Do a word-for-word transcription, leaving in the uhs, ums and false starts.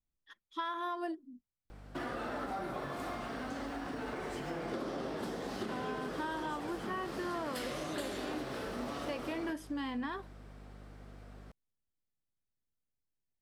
हाँ हाँ वो। आ, हाँ हाँ वो शायद सेकंड सेकंड उसमें है ना।